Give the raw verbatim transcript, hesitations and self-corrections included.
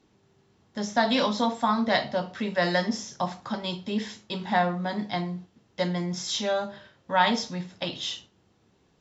The study also found that the prevalence of cognitive impairment and dementia rise with age.